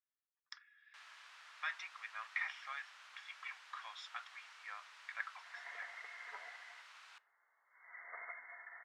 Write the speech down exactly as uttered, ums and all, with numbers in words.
Mae'n digwydd mewn celloedd wrth i glwcos adweithio gydag ocsigen.